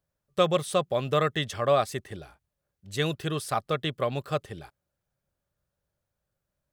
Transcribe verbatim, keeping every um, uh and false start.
ଗତବର୍ଷ ପନ୍ଦରଟି ଝଡ଼ ଆସିଥିଲା, ଯେଉଁଥିରୁ ସାତଟି ପ୍ରମୁଖ ଥିଲା ।